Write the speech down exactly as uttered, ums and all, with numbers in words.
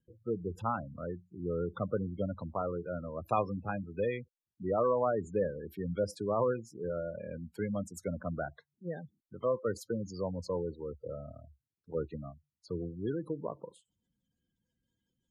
for the time, right? Your company is going to compile it, I don't know, a thousand times a day. The R O I is there. If you invest two hours, uh, in three months, it's going to come back. Yeah. Developer experience is almost always worth uh, working on. So really cool blog post.